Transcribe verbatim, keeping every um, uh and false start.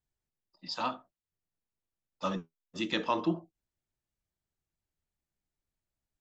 C'est ça. Ça veut dire qu'elle prend tout.